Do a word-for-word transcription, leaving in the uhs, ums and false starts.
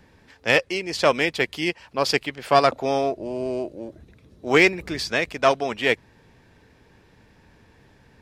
Né? Inicialmente aqui, nossa equipe fala com o, o, o Eniclis, né, que dá o bom dia aqui.